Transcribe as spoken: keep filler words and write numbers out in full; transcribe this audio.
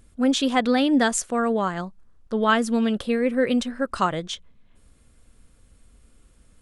When she had lain thus for a while, the wise woman carried her into her cottage,